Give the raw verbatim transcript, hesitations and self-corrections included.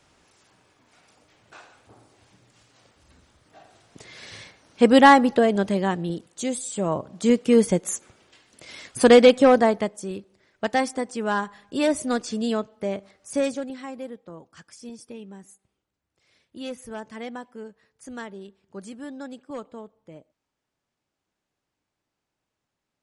ヘブライ人への手紙じゅっ章じゅうきゅう節。それで兄弟たち、私たちはイエスの血によって聖所に入れると確信しています。イエスは垂れ幕、つまりご自分の肉を通って